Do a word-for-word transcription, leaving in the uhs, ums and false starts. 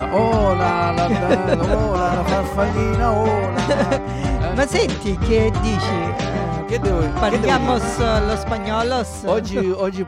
Oh la la la, oh la farfallina, oh la. Ma senti, che dici? Che devo, Parliamo che devo lo spagnolo? Oggi, oggi